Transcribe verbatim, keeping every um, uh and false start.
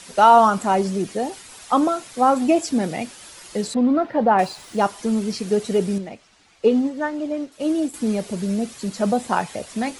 daha avantajlıydı. Ama vazgeçmemek, sonuna kadar yaptığınız işi götürebilmek, elinizden gelenin en iyisini yapabilmek için çaba sarf etmek